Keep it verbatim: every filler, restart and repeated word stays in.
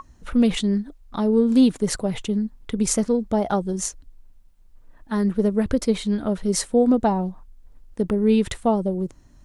permission, I will leave this question to be settled by others." And with a repetition of his former bow, the bereaved father withdrew.